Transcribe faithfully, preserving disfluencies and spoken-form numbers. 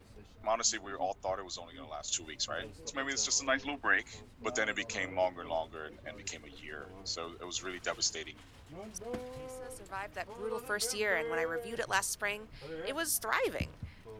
Honestly, we all thought it was only going to last two weeks, right? So maybe it's just a nice little break, but then it became longer and longer and, and became a year. So it was really devastating. Mesa survived that brutal first year, and when I reviewed it last spring, it was thriving.